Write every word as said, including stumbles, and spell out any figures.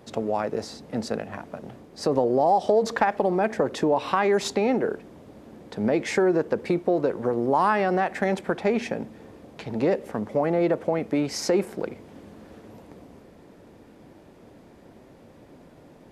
as to why this incident happened. So the law holds Capital Metro to a higher standard to make sure that the people that rely on that transportation can get from point A to point B safely.